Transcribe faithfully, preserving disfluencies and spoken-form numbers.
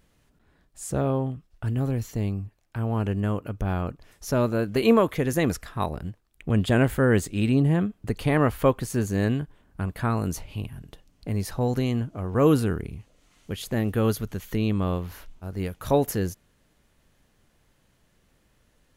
So another thing I want to note about, so the, the emo kid, his name is Colin. When Jennifer is eating him, the camera focuses in on Colin's hand, and he's holding a rosary, which then goes with the theme of uh, the occultism.